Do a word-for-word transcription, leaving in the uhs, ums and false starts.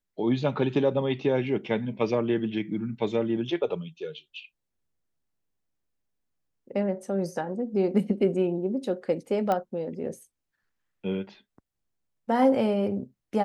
O yüzden kaliteli adama ihtiyacı yok. Kendini pazarlayabilecek, ürünü pazarlayabilecek adama ihtiyacı var. Evet, o yüzden de de- dediğin gibi çok kaliteye bakmıyor diyorsun. Evet. Ben e,